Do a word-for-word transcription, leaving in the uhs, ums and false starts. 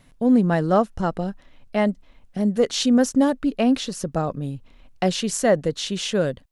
only my love, Papa, and, and that she must not be anxious about me, as she said that she should.